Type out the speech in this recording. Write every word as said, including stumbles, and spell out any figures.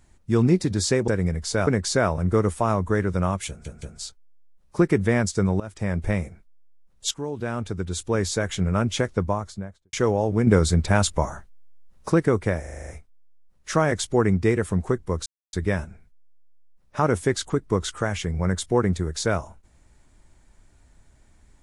You'll need to disable setting in Excel. Open Excel and go to File greater than Options. Click Advanced in the left-hand pane. Scroll down to the Display section and uncheck the box next to Show all windows in taskbar. Click OK. Try exporting data from QuickBooks again. How to fix QuickBooks crashing when exporting to Excel.